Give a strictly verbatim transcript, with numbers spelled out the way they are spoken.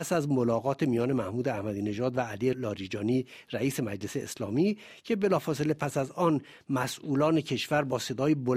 پس از ملاقات میان محمود احمدی نژاد و علی لاریجانی رئیس مجلس اسلامی که بلافاصله پس از آن مسئولان کشور با صدای بلند